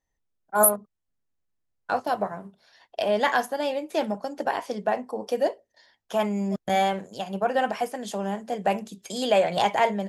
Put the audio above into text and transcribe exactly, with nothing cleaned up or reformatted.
اه. اه طبعا. آه لا اصل انا يا بنتي لما كنت بقى في البنك وكده، كان آه يعني برضه انا بحس ان شغلانه البنك تقيله، يعني اتقل من